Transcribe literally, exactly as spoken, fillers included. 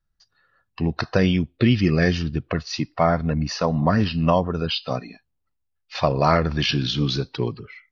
pelo que tenho o privilégio de participar na missão mais nobre da história: falar de Jesus a todos.